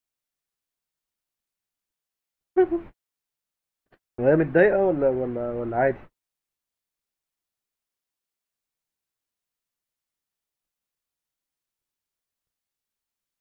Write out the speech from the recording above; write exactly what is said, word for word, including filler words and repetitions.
وهي متضايقة ولا ولا ولا عادي؟